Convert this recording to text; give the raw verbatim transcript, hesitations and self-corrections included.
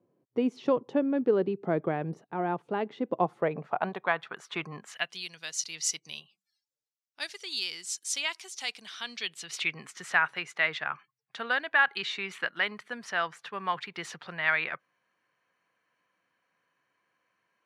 These short-term mobility programs are our flagship offering for undergraduate students at the University of Sydney. Over the years, S E A C has taken hundreds of students to Southeast Asia to learn about issues that lend themselves to a multidisciplinary approach.